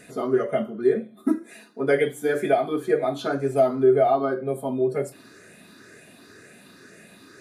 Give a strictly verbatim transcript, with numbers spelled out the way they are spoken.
Das haben wir auch kein Problem. Und da gibt es sehr viele andere Firmen anscheinend, die sagen, nö, wir arbeiten nur von montags.